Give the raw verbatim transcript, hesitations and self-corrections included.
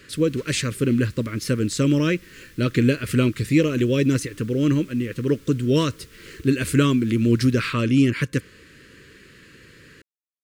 اسود، واشهر فيلم له طبعا سفن ساموراي، لكن له افلام كثيره اللي وايد ناس يعتبرونهم ان يعتبرون قدوات للافلام اللي موجوده حاليا حتى